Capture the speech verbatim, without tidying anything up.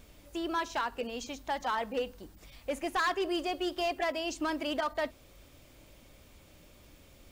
सीमा शाक्य ने शिष्टाचार भेंट की। इसके साथ ही बीजेपी के प्रदेश मंत्री डॉक्टर